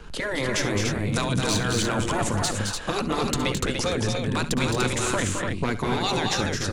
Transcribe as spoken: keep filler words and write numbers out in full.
Carrying trade, though it deserves no preference, ought not to be precluded, but to be left free, like all other trades.